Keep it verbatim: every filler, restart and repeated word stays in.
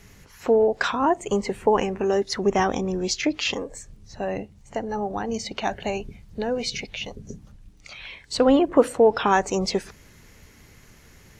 four cards into four envelopes without any restrictions. So step number one is to calculate no restrictions. So when you put four cards into